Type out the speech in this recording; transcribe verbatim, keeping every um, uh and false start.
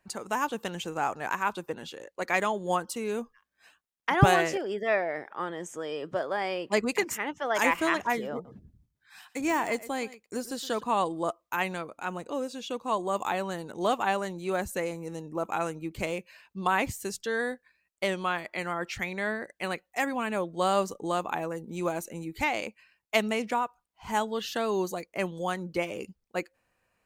to, I have to finish this out. I have to finish it. Like, I don't want to. I don't but, want to either, honestly. But like, like we could, I kind of feel like I, I feel have like to. I, yeah, it's, it's like, like this is a show called. Lo- I know. I'm like, oh, this is a show called Love Island, Love Island U S A, and then Love Island U K. My sister and my and our trainer and like everyone I know loves Love Island U S and U K, and they drop hella shows like in one day. Like